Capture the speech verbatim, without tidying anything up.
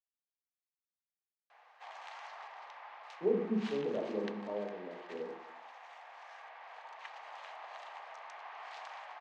What did you think about Logan Paul in that game?